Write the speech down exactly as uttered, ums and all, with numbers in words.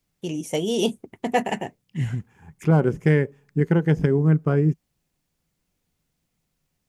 y seguí. Claro, es que yo creo que según el país,